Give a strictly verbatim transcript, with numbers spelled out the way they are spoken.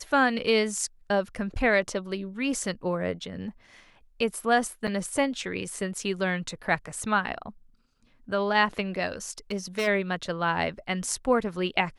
fun is of comparatively recent origin. It's less than a century since he learned to crack a smile. The laughing ghost is very much alive and sportively active.